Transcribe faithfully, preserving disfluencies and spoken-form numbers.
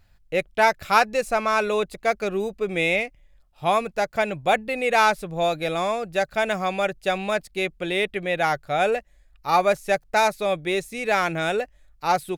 एकटा खाद्य समालोचकक रूपमे हम तखन बड्ड निराश भऽ गेलहुँ जखन हमर चम्मचकेँ प्लेटमे राखल आवश्यकतासँ बेसी रान्हल आ सुखायल बुझायल।